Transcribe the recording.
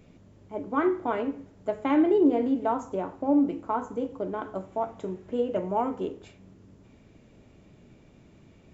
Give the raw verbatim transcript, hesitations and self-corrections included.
At one point, the family nearly lost their home because they could not afford to pay the mortgage.